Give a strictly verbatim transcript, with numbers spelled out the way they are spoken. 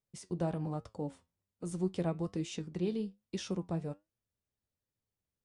удары молотков, звуки работающих дрелей и шуруповерт.